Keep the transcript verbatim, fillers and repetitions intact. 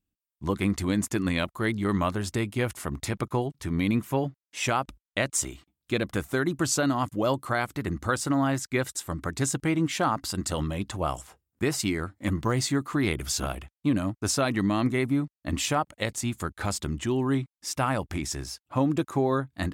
Looking to instantly upgrade your Mother's Day gift from typical to meaningful? Shop Etsy. Get up to thirty percent off well-crafted and personalized gifts from participating shops until May twelfth. This year, embrace your creative side. You know, the side your mom gave you. And shop Etsy for custom jewelry, style pieces, home decor, and